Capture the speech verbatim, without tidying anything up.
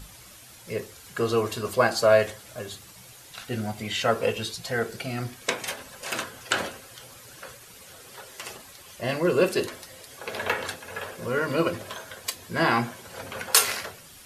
it goes over to the flat side. I just didn't want these sharp edges to tear up the cam. And we're lifted. We're moving. Now,